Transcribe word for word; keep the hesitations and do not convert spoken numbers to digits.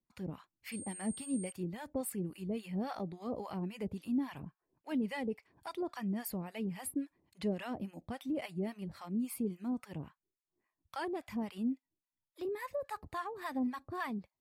في الأماكن التي لا تصل إليها أضواء أعمدة الإنارة، ولذلك أطلق الناس عليها اسم جرائم قتل أيام الخميس الماطرة. قالت هارين: لماذا تقطع هذا المقال؟